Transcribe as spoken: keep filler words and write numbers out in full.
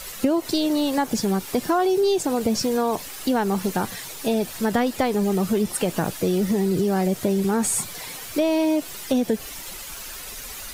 病気になってしまって、代わりにその弟子のイワノフが、えー、まあ大体のものを振り付けたっていう風に言われています。で、えっと、